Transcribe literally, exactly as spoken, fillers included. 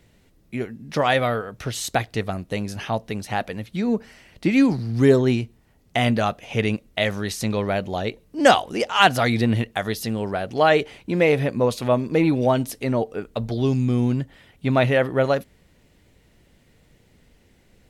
you know, drive our perspective on things and how things happen. If you did you really end up hitting every single red light? No, the odds are you didn't hit every single red light. You may have hit most of them. Maybe once in a, a blue moon, you might hit every red light.